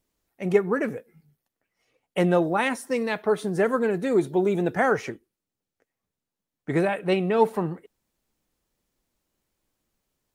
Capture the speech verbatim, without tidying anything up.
and get rid of it. And the last thing that person's ever going to do is believe in the parachute, because they know from